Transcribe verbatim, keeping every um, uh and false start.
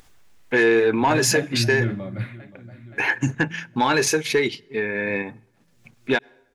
Ee, Ben maalesef ben de işte izliyorum abi. maalesef şey e,